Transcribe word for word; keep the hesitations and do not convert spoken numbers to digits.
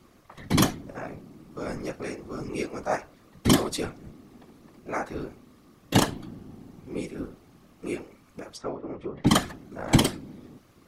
Đấy, vừa nhấc lên vừa nghiêng ngón tay, đổ trưởng, la thứ, mi thứ, nghiêng, đạp sâu xuống một chút. Đấy.